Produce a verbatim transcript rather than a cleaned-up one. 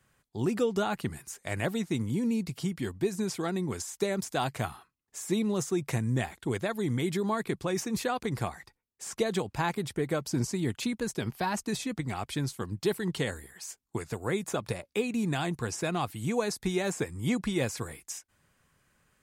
legal documents, and everything you need to keep your business running with Stamps dot com. Seamlessly connect with every major marketplace and shopping cart. Schedule package pickups and see your cheapest and fastest shipping options from different carriers, with rates up to eighty-nine percent off U S P S and U P S rates.